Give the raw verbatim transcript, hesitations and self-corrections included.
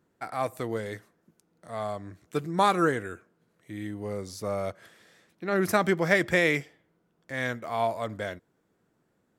out the way. Um, the moderator, he was, uh, you know, he was telling people, hey, pay, and I'll unban.